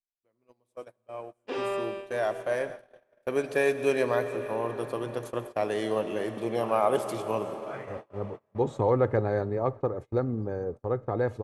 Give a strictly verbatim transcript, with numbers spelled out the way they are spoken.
بيعملوا مصالح بقى وفلوس وبتاع، فاهم؟ طب انت ايه الدنيا معاك في الحوار ده؟ طب انت اتفرجت على ايه ولا ايه الدنيا؟ ما عرفتش برضه. أنا ب- بص هقول لك، انا يعني اكتر افلام آه، اتفرجت عليها في